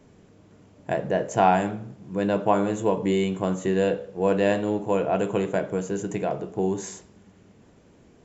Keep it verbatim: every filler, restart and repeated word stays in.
at that time when the appointments were being considered were there no other qualified persons to take up the post